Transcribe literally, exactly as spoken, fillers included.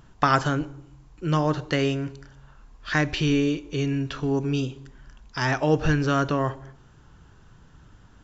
but not being happy into me. I opened the door.